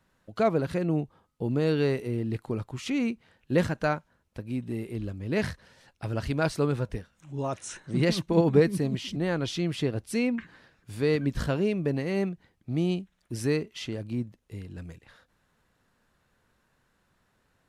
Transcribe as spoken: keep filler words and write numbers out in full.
מורכב, ולכן הוא אומר לכל הכושי, לך אתה תגיד למלך, אבל אחימאס לא מוותר. וואץ. ויש פה בעצם שני אנשים שרצים, ומתחרים ביניהם מי זה שיגיד למלך.